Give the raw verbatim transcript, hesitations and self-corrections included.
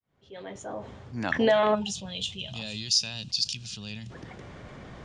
Heal myself. No. No, I'm just one H P off. Yeah, you're sad. Just keep it for later.